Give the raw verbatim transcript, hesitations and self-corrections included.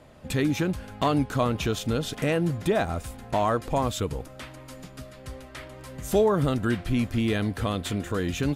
Mutation, unconsciousness, and death are possible. four hundred p p m concentration